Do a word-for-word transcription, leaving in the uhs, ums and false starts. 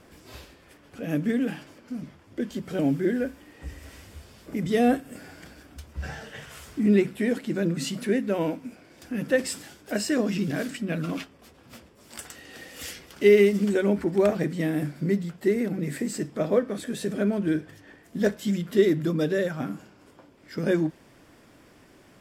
Préambule, petit préambule, eh bien, une lecture qui va nous situer dans un texte assez original finalement. Et nous allons pouvoir eh bien, méditer en effet cette parole parce que c'est vraiment de l'activité hebdomadaire. Hein. Je voudrais vous